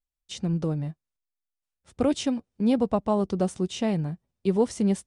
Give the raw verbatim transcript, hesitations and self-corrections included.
доме. Впрочем, небо попало туда случайно и вовсе не